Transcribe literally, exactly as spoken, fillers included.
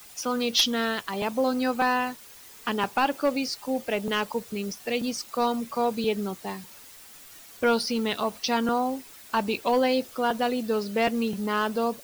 Slnečná a Jabloňová a na parkovisku pred nákupným strediskom Coop Jednota. Prosíme občanov, aby olej vkladali do zberných nádob